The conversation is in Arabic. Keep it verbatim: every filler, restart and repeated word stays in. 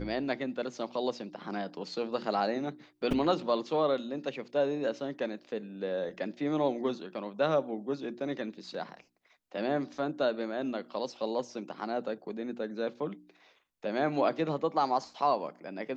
بما انك انت لسه مخلص امتحانات والصيف دخل علينا. بالمناسبة الصور اللي انت شفتها دي, دي اصلا كانت في ال... كان في منهم جزء كانوا في دهب والجزء التاني كان في الساحل. تمام. فانت بما انك خلاص خلصت امتحاناتك ودنيتك زي الفل، تمام، واكيد هتطلع مع اصحابك لان اكيد